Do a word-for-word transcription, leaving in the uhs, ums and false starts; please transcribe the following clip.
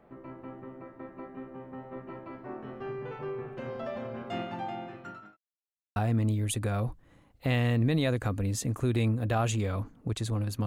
Many years ago, and many other companies, including Adagio, which is one of his